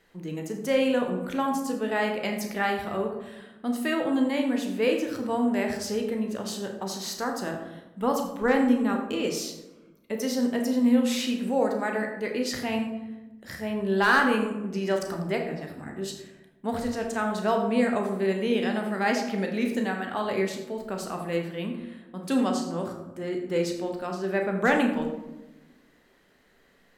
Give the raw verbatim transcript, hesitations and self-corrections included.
Om dingen te delen, om klanten te bereiken en te krijgen ook. Want veel ondernemers weten gewoonweg, zeker niet als ze, als ze starten, wat branding nou is. Het is een, het is een heel chic woord, maar er, er is geen, geen lading die dat kan dekken, zeg maar. Dus mocht je daar trouwens wel meer over willen leren, dan verwijs ik je met liefde naar mijn allereerste podcastaflevering. Want toen was het nog, de, deze podcast, de Web en Branding Pod.